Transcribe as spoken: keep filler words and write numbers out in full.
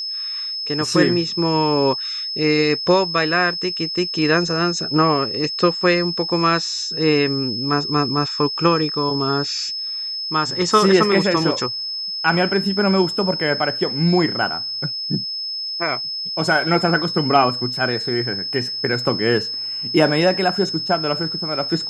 Que no fue el Sí, mismo eh, pop, bailar, tiki, tiki, danza, danza. No, esto fue un poco más, eh, más, más, más folclórico, más, más. Eso, sí, eso es me que es gustó eso. mucho. A mí al principio no me gustó porque me pareció muy rara. Ah, O sea, no estás acostumbrado a escuchar eso y dices, ¿qué es? ¿Pero esto qué es? Y a medida que la fui escuchando, la fui escuchando, la fui